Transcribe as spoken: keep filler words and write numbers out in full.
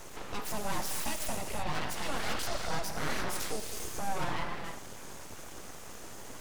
and to watch sex in a period of time actually corresponds to four